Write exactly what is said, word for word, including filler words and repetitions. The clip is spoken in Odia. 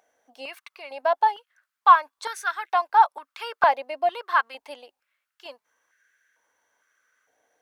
ଗିଫ୍ଟ କିଣିବା ପାଇଁ ପାଞ୍ଚଶହ ଟଙ୍କା ଉଠେଇ ପାରିବି ବୋଲି ଭାବିଥିଲି, କିନ୍ତୁ